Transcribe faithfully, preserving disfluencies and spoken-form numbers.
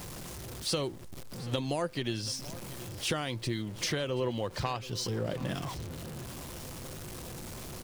So the market is trying to tread a little more cautiously right now.